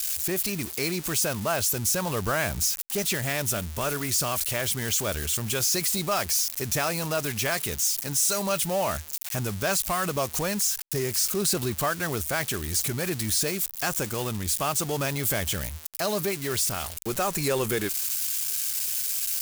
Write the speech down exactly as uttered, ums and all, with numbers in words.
fifty to eighty percent less than similar brands. Get your hands on buttery soft cashmere sweaters from just sixty bucks, Italian leather jackets, and so much more. And the best part about Quince, they exclusively partner with factories committed to safe, ethical, and responsible manufacturing. Elevate your style without the elevated...